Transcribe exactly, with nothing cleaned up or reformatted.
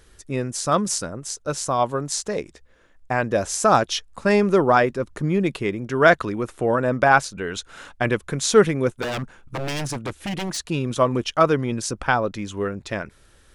in some sense, a sovereign state, and as such claim the right of communicating directly with foreign ambassadors and of concerting with them the means of defeating schemes on which other municipalities were intent.